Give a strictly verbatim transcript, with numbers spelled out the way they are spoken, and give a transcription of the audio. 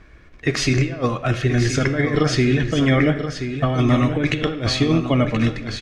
Exiliado al finalizar la Guerra Civil Española, abandonó cualquier relación con la política.